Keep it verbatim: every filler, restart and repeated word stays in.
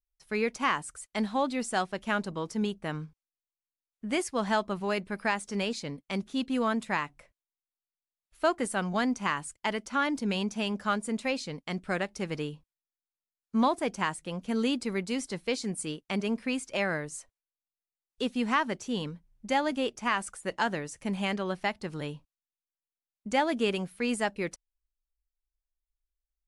for your tasks and hold yourself accountable to meet them. This will help avoid procrastination and keep you on track. Focus on one task at a time to maintain concentration and productivity. Multitasking can lead to reduced efficiency and increased errors. If you have a team, delegate tasks that others can handle effectively. Delegating frees up your time